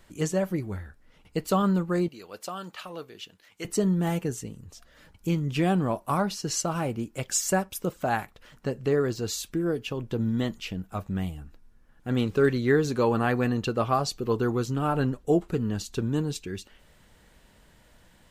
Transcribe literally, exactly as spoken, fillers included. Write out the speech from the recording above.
is everywhere. It's on the radio. It's on television. It's in magazines. In general, our society accepts the fact that there is a spiritual dimension of man. I mean, thirty years ago when I went into the hospital, there was not an openness to ministers.